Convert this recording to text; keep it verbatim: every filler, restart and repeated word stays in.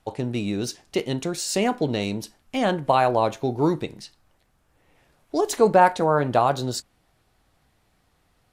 can be used to enter sample names and biological groupings. Let's go back to our endogenous